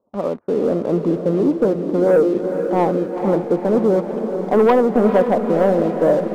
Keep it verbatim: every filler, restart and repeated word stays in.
poetry and, and do some research to really um, come into this interview. And one of the things I kept hearing is that